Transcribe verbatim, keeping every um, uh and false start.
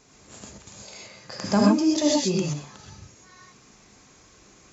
Когда мой день рождения?